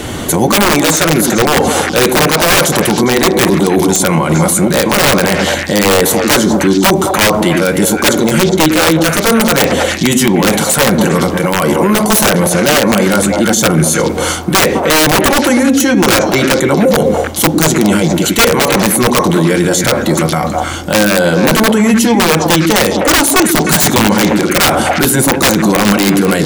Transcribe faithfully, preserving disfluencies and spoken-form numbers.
他にもいらっしゃるんですけども、えー、この方はちょっと匿名でということでお送りしたのもありますので、まだまだね、えー、速稼塾と関わっていただいて、速稼塾に入っていただいた方の中で、YouTube をね、たくさんやってる方っていうのは、いろんな個性ありますよね。まあ、いらっしゃるんですよ。で、えー、もともと YouTube をやっていたけども、速稼塾に入ってきて、また別の角度でやり出したっていう方、えー、もともと YouTube をやっていて、プラス速稼塾にも入ってるから、別に速稼塾はあんまり影響ない